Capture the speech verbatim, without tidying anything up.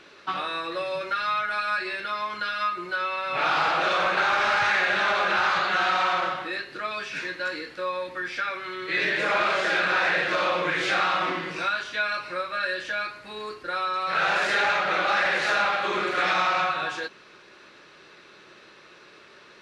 Alo Narayano Namna Alo Narayano Namna Vitroshidayito Brisham Vitroshidayito Brisham Kasya Pravayashak Putra Kasya Pravayashak Putra